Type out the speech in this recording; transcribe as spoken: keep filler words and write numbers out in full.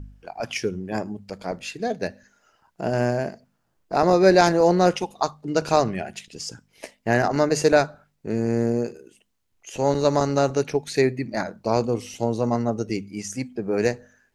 açıyorum yani mutlaka bir şeyler de. Ee, Ama böyle hani onlar çok aklımda kalmıyor açıkçası. Yani ama mesela e, son zamanlarda çok sevdiğim, yani daha doğrusu son zamanlarda değil, izleyip de böyle